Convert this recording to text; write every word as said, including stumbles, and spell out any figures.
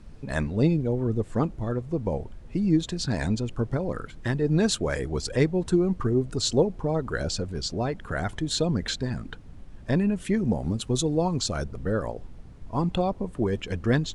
and leaning over the front part of the boat, he used his hands as propellers, and in this way was able to improve the slow progress of his light craft to some extent, and in a few moments was alongside the barrel, on top of which a drenched